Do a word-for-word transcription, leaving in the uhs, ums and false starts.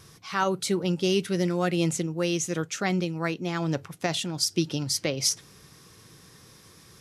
how to engage with an audience in ways that are trending right now in the professional speaking space.